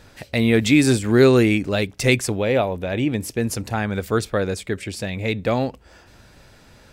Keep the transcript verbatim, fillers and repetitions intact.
And, you know, Jesus really, like, takes away all of that. He even spends some time in the first part of that scripture saying, hey, don't